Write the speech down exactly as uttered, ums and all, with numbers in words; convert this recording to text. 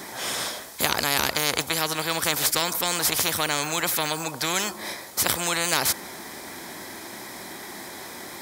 Ja, nou ja, ik had er nog helemaal geen verstand van. Dus ik ging gewoon naar mijn moeder van, wat moet ik doen? Zeg mijn moeder, nou...